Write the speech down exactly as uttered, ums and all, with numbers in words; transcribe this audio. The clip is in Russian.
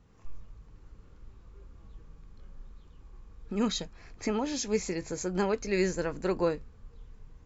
нюша ты можешь выселиться с одного телевизора в другой